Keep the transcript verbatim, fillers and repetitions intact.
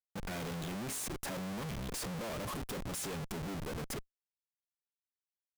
är en remissterminal som bara skickar patienter vidare till